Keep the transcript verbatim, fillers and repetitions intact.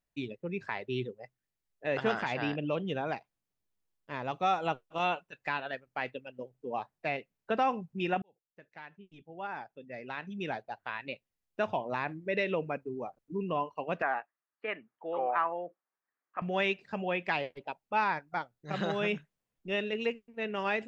ปีช่วงที่ขายดีถูกไหมเออช่วงขายดีมันล้นอยู่แล้วแหละอ่าแล้วก็เราก็จัดการอะไรมันไปจนมันลงตัวแต่ก็ต้องมีระบบจัดการที่ดีเพราะว่าส่วนใหญ่ร้านที่มีหลายสาขาเนี่ยเจ้าของร้านไม่ได้ลงมาดูอ่ะรุ่นน้องเขาก็จะเช่นโกงเอาขโมยขโมยไก่กลับบ้านบ้างขโมยเงินเล็กๆน้อยๆ